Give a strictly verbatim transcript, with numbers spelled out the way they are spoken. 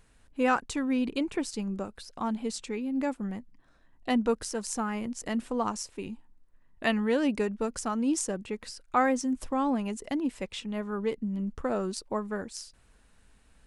He ought to read interesting books on history and government, and books of science and philosophy. And really good books on these subjects are as enthralling as any fiction ever written in prose or verse.